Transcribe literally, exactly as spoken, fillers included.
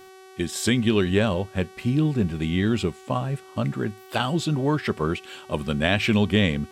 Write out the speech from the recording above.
His singular yell had pealed into the ears of five hundred thousand worshippers of the national game